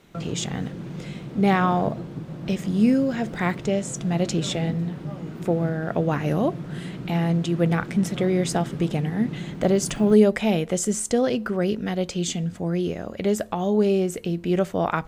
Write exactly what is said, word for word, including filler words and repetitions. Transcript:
meditation. Now, if you have practiced meditation for a while and you would not consider yourself a beginner, that is totally okay. This is still a great meditation for you. It is always a beautiful opportunity